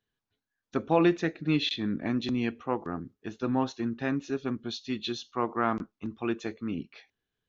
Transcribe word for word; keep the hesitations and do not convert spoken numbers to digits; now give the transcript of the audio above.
The Polytechnician Engineer program is the most intensive and prestigious program in Polytechnique.